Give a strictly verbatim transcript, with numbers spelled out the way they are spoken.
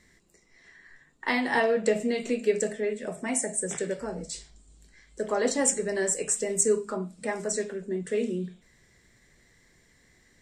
And I would definitely give the credit of my success to the college. The college has given us extensive campus recruitment training.